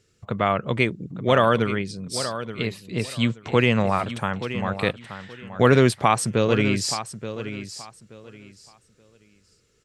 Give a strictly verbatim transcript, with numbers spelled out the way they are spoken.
about, okay, what are the reasons? What are the reasons? If if you've put in a lot of time to the market, what are those possibilities? Possibilities.